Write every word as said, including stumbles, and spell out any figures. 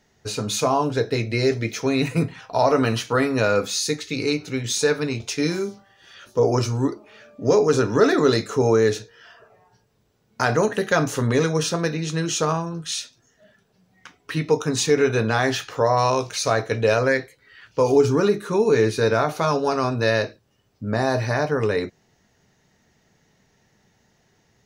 some songs that they did between autumn and spring of sixty-eight through seventy-two. But was what was really, really cool is I don't think I'm familiar with some of these new songs. People consider the nice prog, psychedelic. But what was really cool is that I found one on that Mad Hatter label.